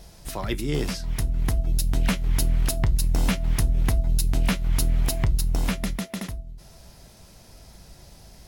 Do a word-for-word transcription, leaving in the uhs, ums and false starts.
five years.